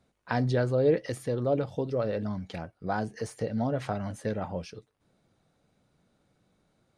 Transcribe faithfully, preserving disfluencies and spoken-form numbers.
الجزایر استقلال خود را اعلام کرد و از استعمار فرانسه رها شد.